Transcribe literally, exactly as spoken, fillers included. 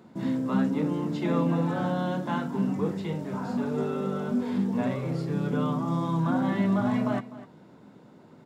Và những chiều mưa ta cùng bước trên đường xưa, ngày xưa đó mãi mãi bay.